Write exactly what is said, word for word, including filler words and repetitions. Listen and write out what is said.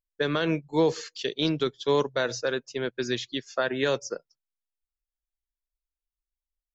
به من گفت که این دکتر بر سر تیم پزشکی فریاد زد.